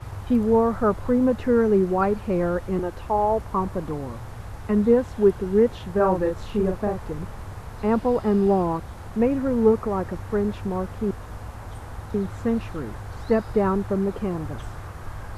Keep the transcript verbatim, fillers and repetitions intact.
She wore her prematurely white hair in a tall pompadour, and this, with the rich velvets she affected, ample and long, made her look like a French marquise of the eighteenth century, stepped down from the canvas.